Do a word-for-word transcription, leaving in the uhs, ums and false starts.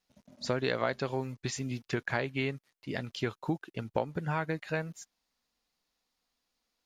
Soll die Erweiterung bis in die Türkei gehen, die an Kirkuk im Bombenhagel grenzt?